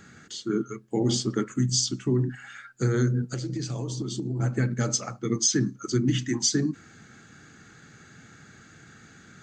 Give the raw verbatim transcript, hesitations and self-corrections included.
Posts oder Tweets zu tun. Also diese Hausdurchsuchung hat ja einen ganz anderen Sinn. Also nicht den Sinn,